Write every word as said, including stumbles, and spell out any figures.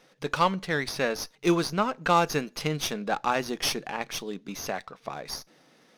The commentary says, it was not God's intention that Isaac should actually be sacrificed.